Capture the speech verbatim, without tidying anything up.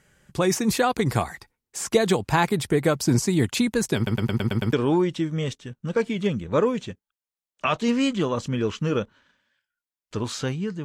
Place in shopping cart. Schedule package pickups and see your cheapest and... Воруете вместе. На какие деньги? Воруете? А ты видел, — осмелел Шныра. Трусоеды